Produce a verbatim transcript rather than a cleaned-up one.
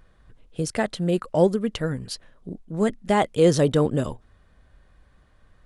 He's got to make all the returns. What that is, I don't know.